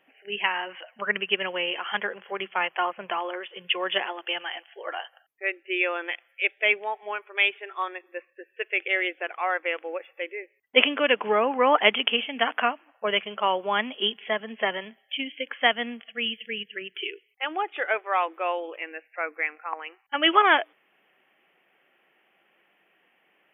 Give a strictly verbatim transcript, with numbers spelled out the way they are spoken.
we have we're going to be giving away one hundred forty-five thousand dollars in Georgia, Alabama, and Florida. Good deal. And if they want more information on the specific areas that are available, what should they do? They can go to grow rural education dot com, or they can call one eight seven seven, two six seven, three three three two. And what's your overall goal in this program, Colleen? And we want to